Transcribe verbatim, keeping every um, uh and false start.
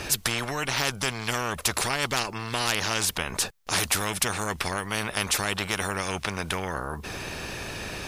B-word had the nerve to cry about my husband. I drove to her apartment and tried to get her to open the door.